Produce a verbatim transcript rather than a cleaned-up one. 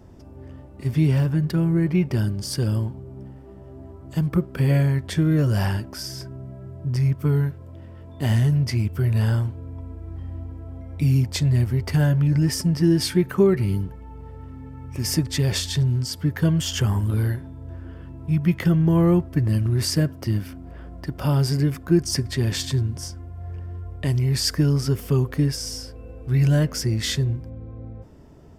if you haven't already done so, and prepare to relax deeper and deeper now. Each and every time you listen to this recording, the suggestions become stronger. You become more open and receptive to positive, good suggestions, and your skills of focus, relaxation,